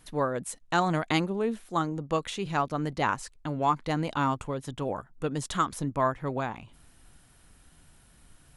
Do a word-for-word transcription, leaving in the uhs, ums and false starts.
words, Eleanor angrily flung the book she held on the desk and walked down the aisle towards the door, but Miss Thompson barred her way.